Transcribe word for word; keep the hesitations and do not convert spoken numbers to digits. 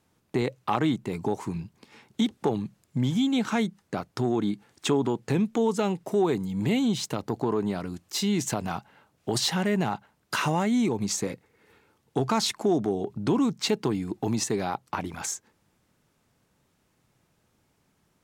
って歩いてごふん、一本右に入った通り、ちょうど天保山公園に面したところにある小さなおしゃれなかわいいお店、お菓子工房ドルチェというお店があります。